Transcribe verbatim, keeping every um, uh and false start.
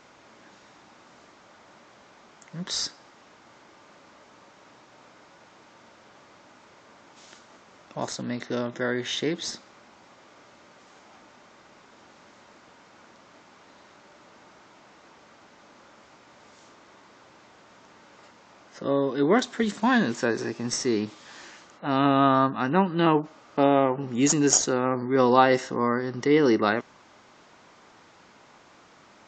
Oops. Also make uh, various shapes. So it works pretty fine, as, as I can see. Um, I don't know uh, using this uh, real life or in daily life.